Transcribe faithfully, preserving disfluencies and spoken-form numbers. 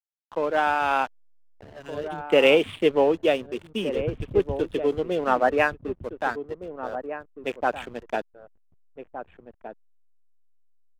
ancora eh, interesse, voglia a investire, perché questo secondo me è una variante importante nel calciomercato.